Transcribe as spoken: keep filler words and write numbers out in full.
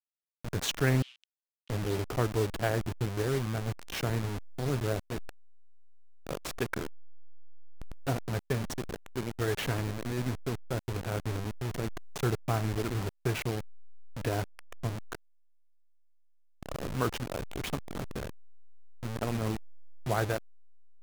the string and the cardboard tag is a very nice, shiny, holographic uh, sticker. Uh, and I can't see it. It was very shiny, and it made me feel special to have, you know, it was like certifying that it was official Daft Punk uh, merchandise or something like that. And I don't know why that